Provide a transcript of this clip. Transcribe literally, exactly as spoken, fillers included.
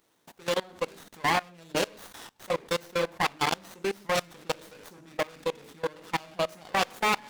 build, but it's dry in your lips, so it does feel quite nice. So this range of lipsticks will be very good if you're the kind of person that likes that.